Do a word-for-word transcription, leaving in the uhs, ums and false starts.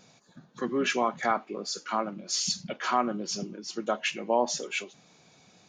For bourgeois capitalist economists, economism is the reduction of all social